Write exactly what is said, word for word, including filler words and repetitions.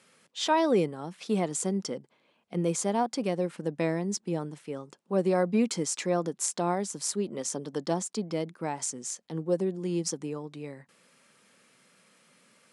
Shyly enough, he had assented, and they set out together for the barrens beyond the field, where the arbutus trailed its stars of sweetness under the dusty dead grasses and withered leaves of the old year.